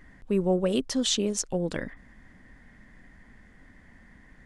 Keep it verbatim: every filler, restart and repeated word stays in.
We will wait till she is older.